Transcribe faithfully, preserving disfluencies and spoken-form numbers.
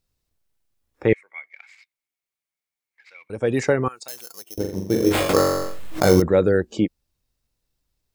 pay for podcasts. So, but if I do try to monetize it, I'm going to keep it completely separate. I would rather keep